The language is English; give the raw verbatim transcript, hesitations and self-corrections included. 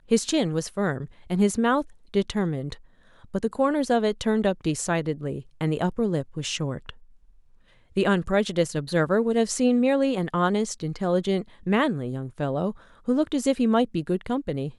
His chin was firm, and his mouth determined, but the corners of it turned up decidedly, and the upper lip was short. The unprejudiced observer would have seen merely an honest, intelligent, manly young fellow, who looked as if he might be good company.